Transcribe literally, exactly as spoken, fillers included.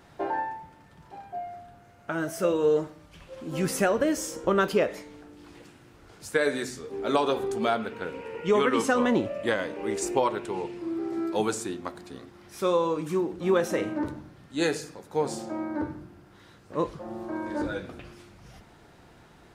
Uh, so, you sell this or not yet? Sell this a lot of to American. You already Europe, sell many? Yeah, we export to overseas marketing. So, you U S A? Yes, of course. Oh.